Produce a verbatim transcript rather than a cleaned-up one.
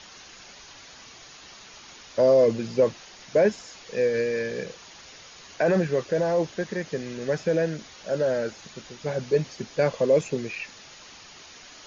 اه بالظبط. بس آه انا مش بقتنع أوي بفكره انه مثلا انا كنت مصاحب بنت سبتها خلاص ومش